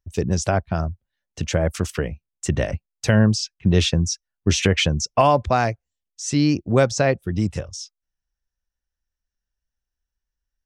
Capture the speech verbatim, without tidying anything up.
fitness dot com to try it for free today. Terms, conditions, restrictions all apply. See website for details.